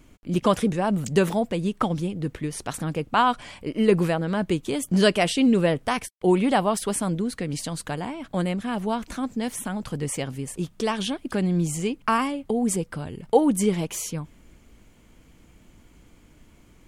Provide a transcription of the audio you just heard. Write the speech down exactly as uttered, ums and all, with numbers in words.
Les contribuables devront payer combien de plus? Parce qu'en quelque part, le gouvernement péquiste nous a caché une nouvelle taxe. Au lieu d'avoir soixante-douze commissions scolaires, on aimerait avoir trente-neuf centres de services et que l'argent économisé aille aux écoles, aux directions.